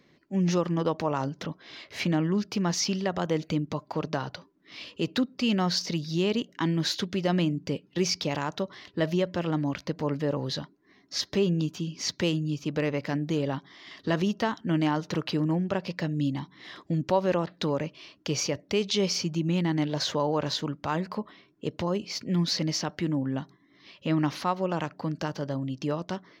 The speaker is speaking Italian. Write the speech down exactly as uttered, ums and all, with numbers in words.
un giorno dopo l'altro, fino all'ultima sillaba del tempo accordato, e tutti i nostri ieri hanno stupidamente rischiarato la via per la morte polverosa. Spegniti, spegniti, breve candela. La vita non è altro che un'ombra che cammina, un povero attore che si atteggia e si dimena nella sua ora sul palco e poi non se ne sa più nulla. È una favola raccontata da un idiota